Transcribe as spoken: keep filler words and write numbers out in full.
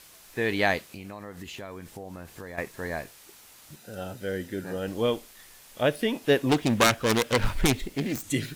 thirty-eight in honour of the show Informer three eight three eight. Ah, very good, yeah. Ryan. Well, I think that looking back on it, I mean, it is diff-